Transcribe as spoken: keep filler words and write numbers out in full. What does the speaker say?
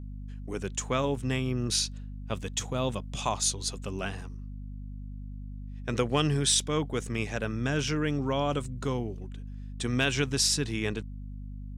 were the twelve names of the twelve apostles of the Lamb. And the one who spoke with me had a measuring rod of gold to measure the city and its